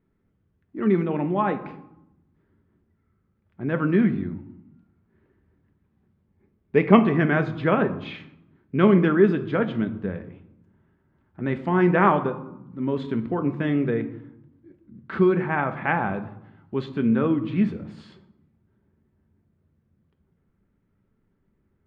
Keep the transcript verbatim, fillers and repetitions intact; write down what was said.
You don't even know what I'm like. I never knew you. They come to him as judge, knowing there is a judgment day. And they find out that the most important thing they could have had was to know Jesus.